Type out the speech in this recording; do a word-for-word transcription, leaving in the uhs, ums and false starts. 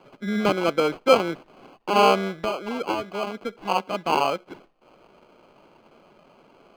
many of those things. Um, but we are going to talk about